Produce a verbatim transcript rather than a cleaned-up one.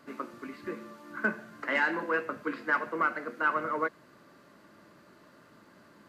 Hindi pagpulis ko eh. Hayaan mo kuya, pagpulis na ako, tumatanggap na ako ng award.